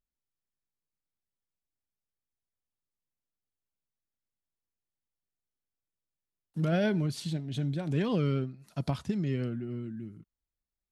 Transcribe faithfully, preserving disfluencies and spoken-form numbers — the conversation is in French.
Ouais, moi aussi j'aime j'aime bien. D'ailleurs, euh, aparté, mais euh, le, le,